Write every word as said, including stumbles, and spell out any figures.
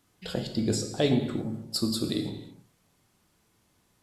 trächtiges Eigentum zuzulegen.